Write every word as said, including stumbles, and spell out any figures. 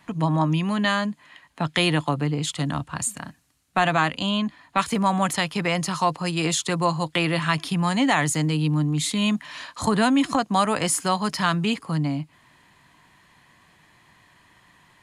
با ما میمونن و غیر قابل اجتناب هستن. بنابراین وقتی ما مرتکب انتخاب‌های اشتباه و غیر حکیمانه در زندگیمون میشیم، خدا میخواد ما رو اصلاح و تنبیه کنه